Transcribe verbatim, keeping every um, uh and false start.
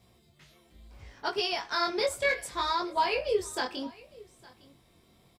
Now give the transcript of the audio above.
Okay, um, Mister Tom, why are you sucking?